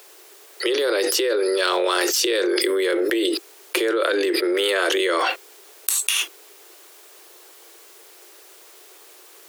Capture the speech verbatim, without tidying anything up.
Milion acel nyakwar acel i wi abic kelo alip mia aryo.